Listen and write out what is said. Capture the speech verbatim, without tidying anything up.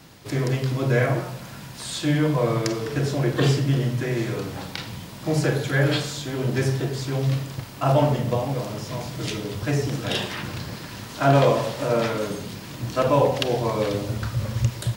théorique moderne sur euh, quelles sont les possibilités euh, conceptuelles sur une description avant le Big Bang, dans le sens que je préciserai. Alors, euh, d'abord pour... Euh,